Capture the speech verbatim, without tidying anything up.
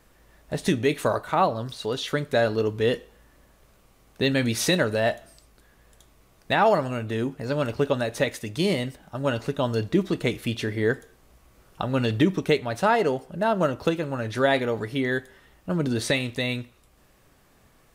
That's too big for our column, so let's shrink that a little bit. Then maybe center that. Now what I'm going to do is I'm going to click on that text again. I'm going to click on the duplicate feature here. I'm going to duplicate my title, and now I'm going to click, I'm going to drag it over here. I'm going to do the same thing.